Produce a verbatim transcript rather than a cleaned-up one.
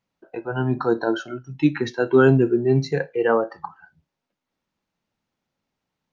ekonomiko eta absolututik estatuaren dependentzia erabatekoa.